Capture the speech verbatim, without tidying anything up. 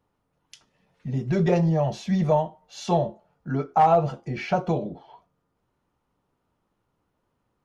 Les deux gagnants suivants sont Le Havre et Châteauroux.